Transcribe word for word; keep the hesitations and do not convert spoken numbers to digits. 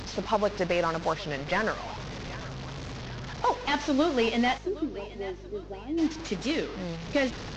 the public debate on abortion in general. Oh, absolutely, and that's what it was designed to do. Mm. Because